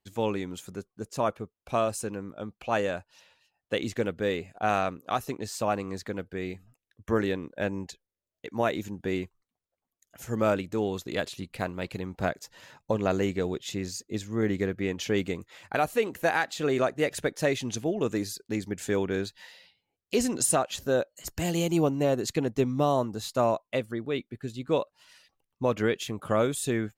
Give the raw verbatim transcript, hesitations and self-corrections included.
volumes for the, the type of person and, and player that he's going to be. Um, I think this signing is going to be brilliant, and it might even be from early doors that he actually can make an impact on La Liga, which is is really going to be intriguing. And I think that actually, like, the expectations of all of these these midfielders isn't such that there's barely anyone there that's going to demand the start every week, because you got Modric and Kroos, who